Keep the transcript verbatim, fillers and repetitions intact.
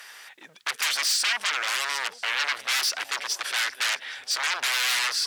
if there's a silver lining of all of this, I think it's the fact that Simone Biles